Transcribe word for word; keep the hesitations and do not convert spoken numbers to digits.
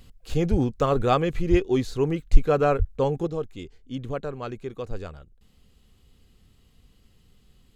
খেদু তাঁর গ্রামে ফিরে ওই শ্রমিক ঠিকাদার টঙ্কধরকে ইটভাটার মালিকের কথা জানান